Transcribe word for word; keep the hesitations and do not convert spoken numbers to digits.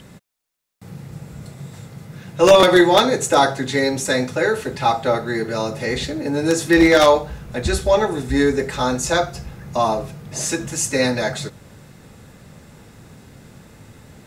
Hello everyone, it's Doctor James Saint Clair for Top Dog Rehabilitation, and in this video I just want to review the concept of sit to stand exercise.